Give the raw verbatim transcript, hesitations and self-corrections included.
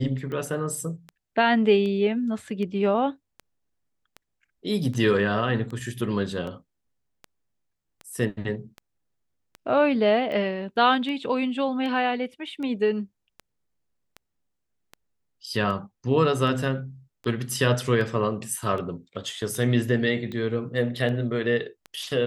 İyiyim Kübra, sen nasılsın? Ben de iyiyim. Nasıl gidiyor? İyi gidiyor ya, aynı koşuşturmaca. Senin. Öyle. e, daha önce hiç oyuncu olmayı hayal etmiş miydin? Ya bu ara zaten böyle bir tiyatroya falan bir sardım. Açıkçası hem izlemeye gidiyorum hem kendim böyle bir şeyler